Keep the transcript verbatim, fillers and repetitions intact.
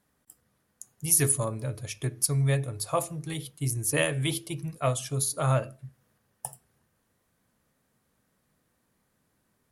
Diese Form der Unterstützung wird uns hoffentlich diesen sehr wichtigen Ausschuss erhalten.